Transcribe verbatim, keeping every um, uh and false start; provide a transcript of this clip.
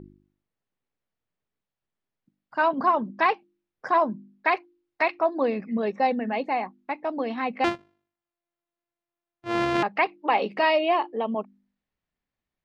Không, không, cách không, cách cách có mười mười cây, mười mấy cây à? Cách có mười hai cây. Và cách bảy cây á là một